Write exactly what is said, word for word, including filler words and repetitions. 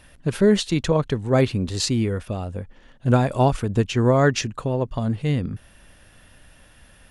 At first he talked of writing to see your father, and I offered that Gerard should call upon him.